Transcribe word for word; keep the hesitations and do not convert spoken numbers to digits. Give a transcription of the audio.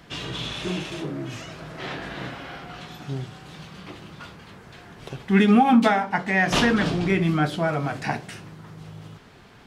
Tulimwomba akayaseme bungeni masuala matatu.